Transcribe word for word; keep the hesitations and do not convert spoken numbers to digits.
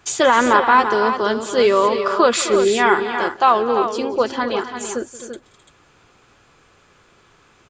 斯兰马巴德和自由克什米尔的道路经过它两次。